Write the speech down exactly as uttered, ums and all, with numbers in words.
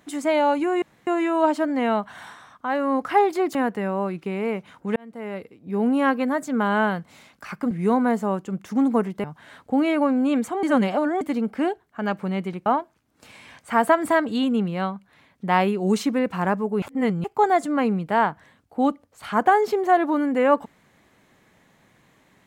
주세요. 유유유 하셨네요. 아유, 칼질 해야 돼요. 이게 우리한테 용이하긴 하지만 가끔 위험해서 좀 두근거릴 때요. 공일공 님 선물 전에 에어롤 드링크 하나 보내드릴게요. 사삼삼이 님이요. 나이 오십을 바라보고 있는 채권 아줌마입니다. 곧 사단 심사를 보는데요.